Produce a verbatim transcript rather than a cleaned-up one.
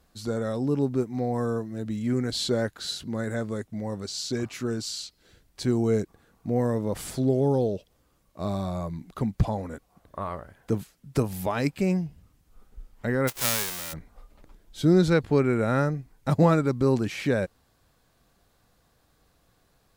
that are a little bit more maybe unisex, might have like more of a citrus to it, more of a floral um, component. All right. The the Viking, I gotta tell you, man. As soon as I put it on, I wanted to build a shed.